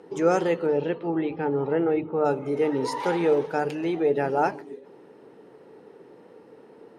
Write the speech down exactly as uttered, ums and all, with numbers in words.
Joarreko errepublikan horren ohikoak diren istorio karliberalak